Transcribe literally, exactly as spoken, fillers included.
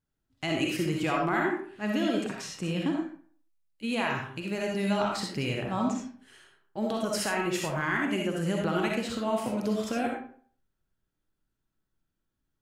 En ik vind het jammer. Maar wil je het accepteren? Ja, ik wil het nu wel accepteren. Want? Omdat het fijn is voor haar. Ik denk dat het heel belangrijk is gewoon voor mijn dochter.